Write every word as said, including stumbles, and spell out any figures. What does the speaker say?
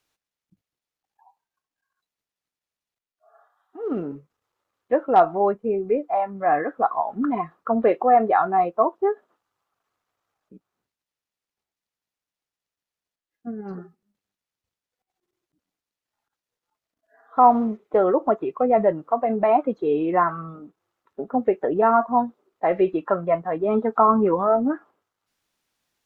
Ừm, rất là vui khi biết em là rất là ổn nè. Công việc của em dạo này tốt chứ? Ừm, Không, từ lúc mà chị có gia đình, có em bé thì chị làm công việc tự do thôi. Tại vì chị cần dành thời gian cho con nhiều hơn á.